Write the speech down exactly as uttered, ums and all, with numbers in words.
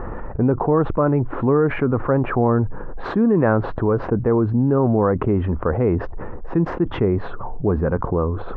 and the corresponding flourish of the French horn soon announced to us that there was no more occasion for haste, since the chase was at a close.